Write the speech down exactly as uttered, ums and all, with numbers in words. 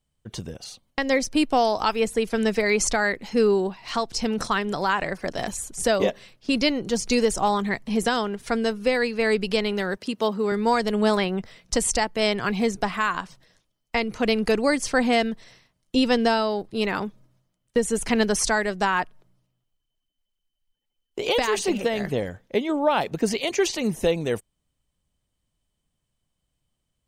to this. And there's people, obviously, from the very start who helped him climb the ladder for this. So yeah. he didn't just do this all on her, his own. From the very, very beginning, there were people who were more than willing to step in on his behalf and put in good words for him, even though, you know, this is kind of the start of that. The interesting thing there, and you're right, because the interesting thing there